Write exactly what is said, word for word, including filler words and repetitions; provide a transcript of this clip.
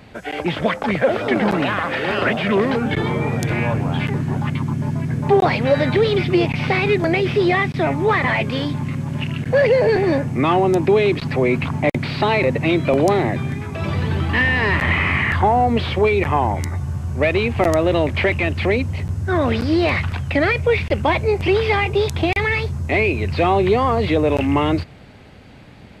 is what we have to do. Reginald? Boy, will the dweebs be excited when they see us or what, R D? Knowing the dweebs, Tweak, excited ain't the word. Ah, home sweet home. Ready for a little trick-or-treat? Oh, yeah. Can I push the button, please, R D? Can I? Hey, it's all yours, you little monster.